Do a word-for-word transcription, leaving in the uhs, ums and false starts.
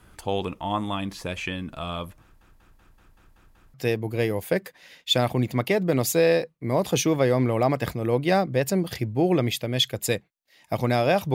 hold an online session of בוגרי אופק, שאנחנו נתמקד בנושא מאוד חשוב היום לעולם הטכנולוגיה, בעצם חיבור למשתמש קצה. אנחנו נארח